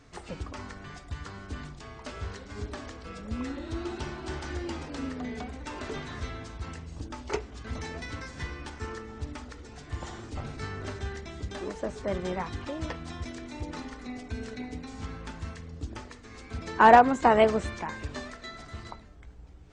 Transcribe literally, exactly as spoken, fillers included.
이거. Vamos a servir aquí. Ahora vamos a degustar.